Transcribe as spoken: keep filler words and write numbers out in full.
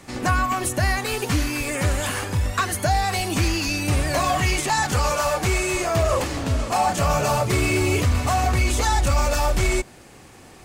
Now I'm standing here, I'm standing here. Orisha Jolobi, oh, oh Jolobi.